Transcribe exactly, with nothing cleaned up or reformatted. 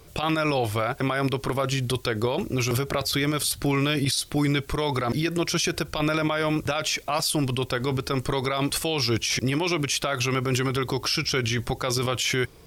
panelowe mają doprowadzić do tego, że wypracujemy wspólny i spójny program i jednocześnie te panele mają dać asumpt do tego, by ten program tworzyć. Nie może być tak, że my będziemy tylko krzyczeć i pokazywać